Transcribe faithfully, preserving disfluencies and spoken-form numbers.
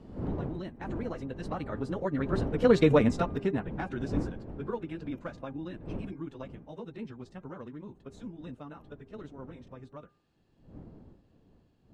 Moonlight Wu Lin. After realizing that this bodyguard was no ordinary person, the killers gave way and stopped the kidnapping. After this incident, the girl began to be impressed by Wu Lin. She even grew to like him, although the danger was temporarily removed. But soon Wu Lin found out that the killers were arranged by his brother.